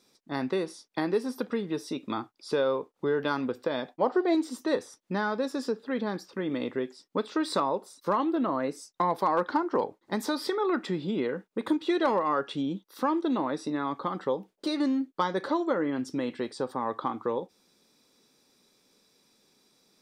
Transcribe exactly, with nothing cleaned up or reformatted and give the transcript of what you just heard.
and this, and this is the previous sigma, so we're done with that. What remains is this. Now this is a three times three matrix, which results from the noise of our control. And so similar to here, we compute our R T from the noise in our control, given by the covariance matrix of our control.